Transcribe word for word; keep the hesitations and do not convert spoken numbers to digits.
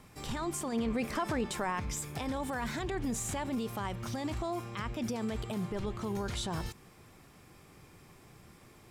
counseling and recovery tracks, and over one hundred seventy-five clinical, academic, and biblical workshops.